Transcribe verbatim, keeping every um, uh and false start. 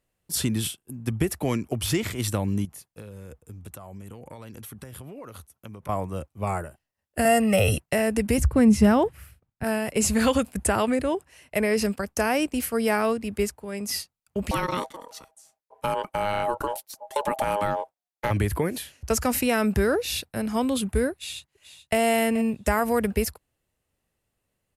zien. Dus de bitcoin op zich is dan niet uh, een betaalmiddel. Alleen het vertegenwoordigt een bepaalde waarde. Uh, nee, uh, de bitcoin zelf uh, is wel het betaalmiddel. En er is een partij die voor jou die bitcoins op jouw rekening zet. En uh, hoe komt die partij nou aan bitcoins? Dat kan via een beurs, een handelsbeurs. En daar worden bitcoins